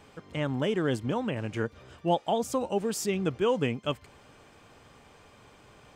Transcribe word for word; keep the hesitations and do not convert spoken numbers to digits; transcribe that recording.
and later as mill manager, while also overseeing the building of